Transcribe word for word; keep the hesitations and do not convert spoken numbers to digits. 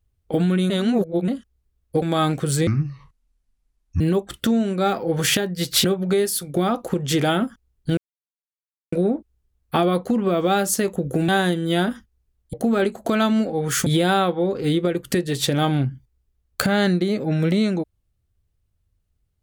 omulingo omankuze n'okutunga obushagiki n'obwesigwa kugira ngu abakuru babaase kugumanya kuba bali kukolamu obushobozi yabo eyi bali kutegekeramu kandi omulingo